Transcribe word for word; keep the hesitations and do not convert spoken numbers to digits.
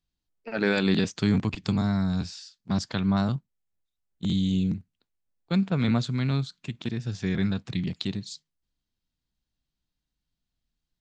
Dale, dale, ya estoy un poquito más, más calmado. Y cuéntame más o menos qué quieres hacer en la trivia. ¿Quieres?